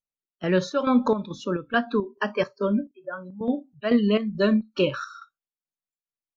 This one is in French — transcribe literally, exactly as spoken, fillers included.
Elle se rencontre sur le plateau Atherton et dans les monts Bellenden Ker.